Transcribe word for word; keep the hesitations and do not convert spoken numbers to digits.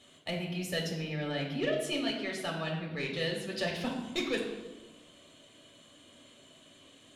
I think you said to me, you were like, you don't seem like you're someone who rages, which I felt like was